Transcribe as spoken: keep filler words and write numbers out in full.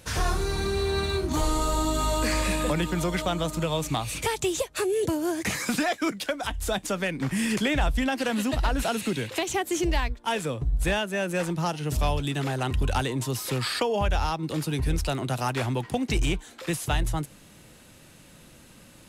Und ich bin so gespannt, was du daraus machst. Radio Hamburg. Sehr gut, können wir eins zu eins verwenden. Lena, vielen Dank für deinen Besuch. Alles, alles Gute. Recht herzlichen Dank. Also, sehr, sehr, sehr sympathische Frau, Lena Meyer-Landrut. Alle Infos zur Show heute Abend und zu den Künstlern unter radio hamburg punkt de bis zweiundzwanzig Uhr.